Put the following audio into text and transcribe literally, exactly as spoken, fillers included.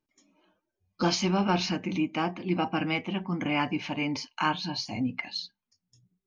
La seva versatilitat li va permetre conrear diferents arts escèniques.